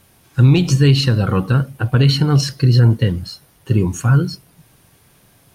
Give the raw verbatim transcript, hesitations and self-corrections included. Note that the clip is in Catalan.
Enmig d'eixa derrota apareixen els crisantems, triomfals?